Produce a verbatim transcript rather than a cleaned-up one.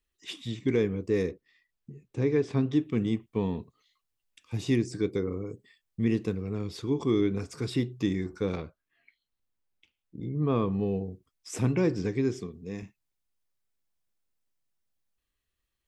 しちじぐらいまで、大概さんじゅっぷんにいっぽん走る姿が見れたのがな、すごく懐かしいっていうか、今はもうサンライズだけですもんね。